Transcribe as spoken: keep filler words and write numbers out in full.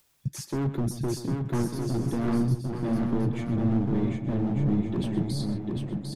It still consists of parts of downs, Cambridge, and Wage, and districts.